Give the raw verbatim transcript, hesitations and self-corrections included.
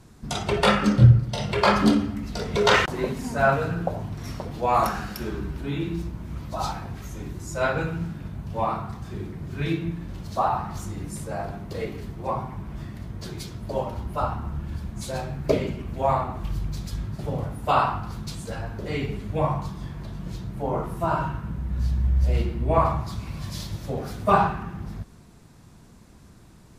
six, seven, one, two, three, five, six, seven, one, two, three, five, six, seven, eight, one, two, three, four, five, seven, eight, one, four, five, seven, eight, one, four, five, eight, one, four, five.